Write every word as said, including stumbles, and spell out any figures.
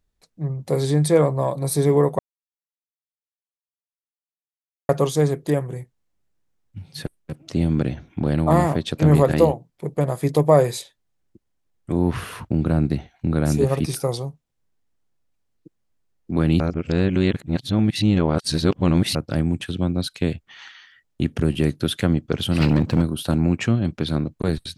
Mm, Te soy sincero, no, no estoy seguro. cuál- catorce de septiembre. Septiembre. Bueno, buena Ah, fecha y me también ahí. faltó. Qué pena, Fito Páez. Uf, un grande, un Sí, grande un Fito. artistazo. Bueno, y de Luis son mis innovaciones, bueno, mis- hay muchas bandas que y proyectos que a mí personalmente me gustan mucho, empezando pues